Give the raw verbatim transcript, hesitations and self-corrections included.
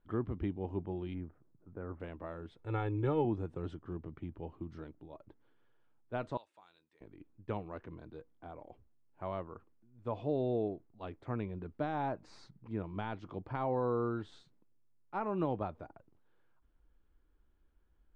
group of people who believe they're vampires, and I know that there's a group of people who drink blood. That's all fine and dandy. Don't recommend it at all. However, the whole, like, turning into bats, you know, magical powers, I don't know about that.